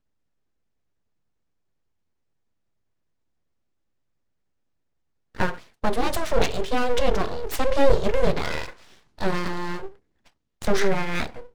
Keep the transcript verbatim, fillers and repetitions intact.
啊，我觉得就是每一篇这种千篇一律的，嗯，就是